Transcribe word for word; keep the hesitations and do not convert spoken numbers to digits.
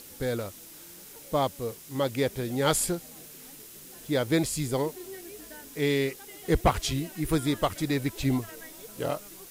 s'appelle Pape Maguette Niasse, qui a vingt-six ans et est parti. Il faisait partie des victimes. Yeah.